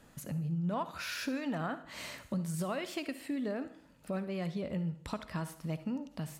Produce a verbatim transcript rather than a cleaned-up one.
Das ist irgendwie noch schöner. Und solche Gefühle wollen wir ja hier im Podcast wecken, dass